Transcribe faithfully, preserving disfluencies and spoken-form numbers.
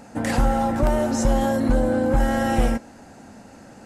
Cobwebs on the